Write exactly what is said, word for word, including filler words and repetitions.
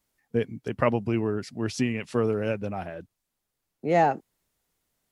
they, they probably were, were seeing it further ahead than I had. Yeah.